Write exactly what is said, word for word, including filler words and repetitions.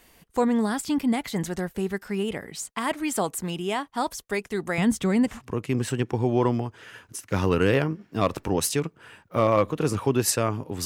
forming lasting connections with our favorite creators. Ad Results Media helps breakthrough brands join the... Про який ми сьогодні поговоримо. Це така галерея, арт-простір, котра знаходиться в